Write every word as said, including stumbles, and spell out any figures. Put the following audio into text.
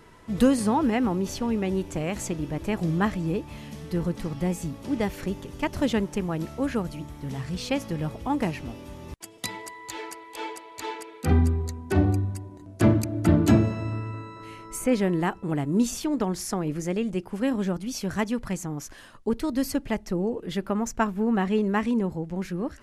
Deux ans même en mission humanitaire, célibataires ou mariés, de retour d'Asie ou d'Afrique, quatre jeunes témoignent aujourd'hui de la richesse de leur engagement. Ces jeunes-là ont la mission dans le sang et vous allez le découvrir aujourd'hui sur Radio Présence. Autour de ce plateau, je commence par vous, Marine Marinoro. Bonjour.